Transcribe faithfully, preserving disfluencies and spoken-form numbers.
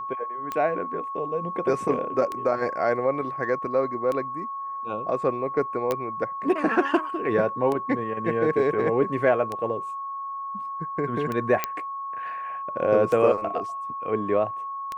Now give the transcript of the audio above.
تاني مش عارف يا اسطى والله نكتك يس ده ده جميلة. عنوان الحاجات اللي انا بجيبها لك دي. اه اصلا نكت تموت من الضحك. يا هتموتني يعني يا تموتني فعلا وخلاص. مش من الضحك. طب آه طب استنى يا اسطى. قول لي واحد.